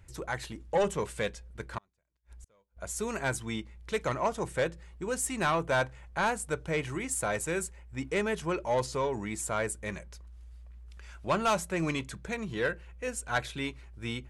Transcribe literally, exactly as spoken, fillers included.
to actually auto-fit the content. So as soon as we click on auto-fit, you will see now that as the page resizes, the image will also resize in it. One last thing we need to pin here is actually the